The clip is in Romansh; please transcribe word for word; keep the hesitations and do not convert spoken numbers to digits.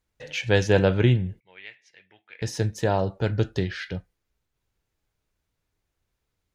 vesa el avrin, mo gliez ei buca essenzial per Battesta.